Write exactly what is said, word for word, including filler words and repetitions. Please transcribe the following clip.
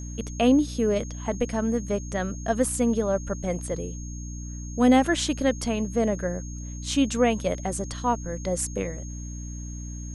Amy Hewitt had become the victim of a singular propensity. Whenever she could obtain vinegar, she drank it as a toper does spirit.